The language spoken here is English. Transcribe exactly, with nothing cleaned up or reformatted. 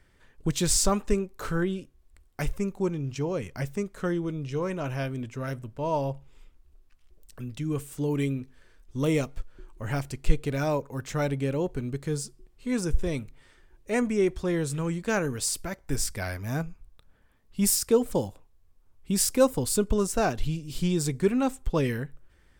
which is something Curry, I think, would enjoy. I think Curry would enjoy not having to drive the ball and do a floating layup or have to kick it out or try to get open, because here's the thing. N B A players know you got to respect this guy, man. He's skillful. He's skillful. Simple as that. He he is a good enough player